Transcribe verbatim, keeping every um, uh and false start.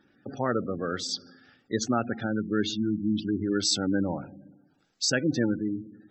a part of a verse, it's not the kind of verse you would usually hear a sermon on. Second Timothy